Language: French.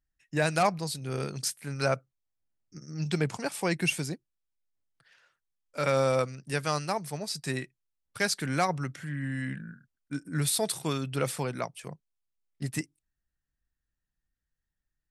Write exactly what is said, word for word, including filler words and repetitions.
Il y a un arbre dans une, heu, donc c'était la une de mes premières forêts que je faisais. Hem, il y avait un arbre, vraiment, c'était presque l'arbre le plus l le centre, heu, de la forêt de l'arbre, tu vois? Il était